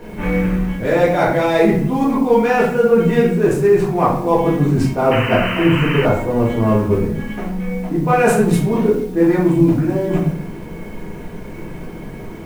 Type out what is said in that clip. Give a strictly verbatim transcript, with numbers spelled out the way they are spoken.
É, Cacá, e tudo começa no dia dezesseis com a Copa dos Estados da Confederação Nacional de Vôlei. E para essa disputa teremos um grande